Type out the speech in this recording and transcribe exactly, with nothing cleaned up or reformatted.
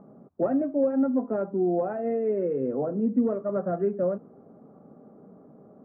Wanni kun waan fakkaatu waa'ee wanni itti wal qabata beektaa